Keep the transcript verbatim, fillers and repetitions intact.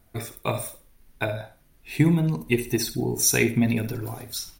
of a human if this will save many other lives.